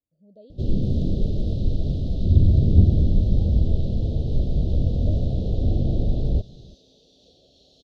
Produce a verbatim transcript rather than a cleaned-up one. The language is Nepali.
हुँदै